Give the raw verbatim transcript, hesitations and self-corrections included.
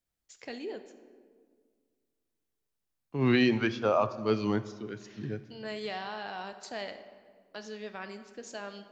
Eskaliert? Wie, in welcher Art und Weise meinst du eskaliert? Na ja, er hat sei also wir waren insgesamt